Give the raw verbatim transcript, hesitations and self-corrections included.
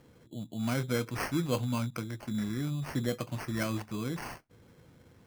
o, o mais breve possível, arrumar um emprego aqui mesmo, se der pra conciliar os dois.